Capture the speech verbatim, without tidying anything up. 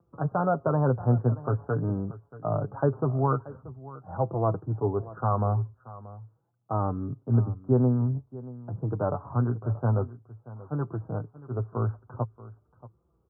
I found out that I had a penchant for certain uh, types of work. I help a lot of people with trauma. Um, in the beginning, I think about one hundred percent of one hundred percent for the first couple